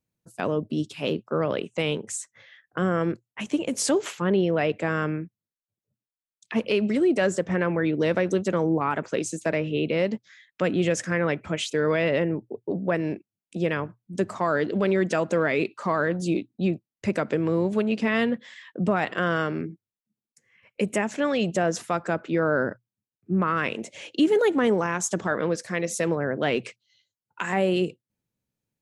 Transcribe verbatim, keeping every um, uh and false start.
fellow B K girly. Thanks. Um, I think it's so funny. Like, um, I, it really does depend on where you live. I lived in a lot of places that I hated, but you just kind of like push through it. And when, you know, the card, when you're dealt the right cards, you, you pick up and move when you can. But, um, it definitely does fuck up your mind. Even like my last apartment was kind of similar. Like I,